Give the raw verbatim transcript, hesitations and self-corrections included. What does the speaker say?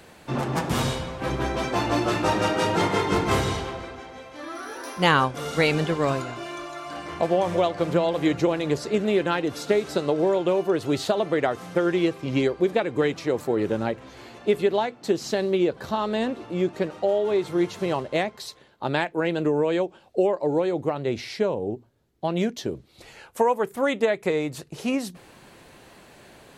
Now, Raymond Arroyo. A warm welcome to all of you joining us in the United States and the world over as we celebrate our thirtieth year. We've got a great show for you tonight. If you'd like to send me a comment, you can always reach me on X. I'm at Raymond Arroyo, or Arroyo Grande Show on YouTube. For over three decades, he's